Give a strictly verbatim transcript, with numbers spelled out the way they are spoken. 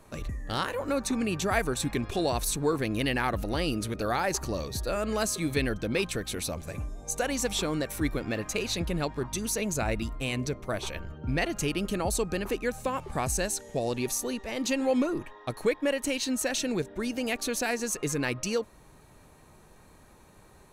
I don't know too many drivers who can pull off swerving in and out of lanes with their eyes closed, unless you've entered the Matrix or something. Studies have shown that frequent meditation can help reduce anxiety and depression. Meditating can also benefit your thought process, quality of sleep, and general mood. A quick meditation session with breathing exercises is an ideal